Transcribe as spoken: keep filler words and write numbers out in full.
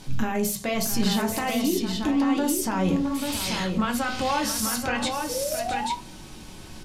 A espécie jataí e mandaçaia. Mas após praticar